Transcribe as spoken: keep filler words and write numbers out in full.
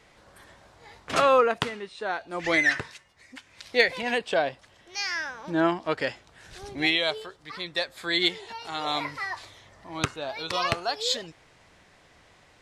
Oh, left-handed shot. No bueno. Here, hand it try. No. No? Okay. We uh, became debt-free. Um, what was that? It was on election.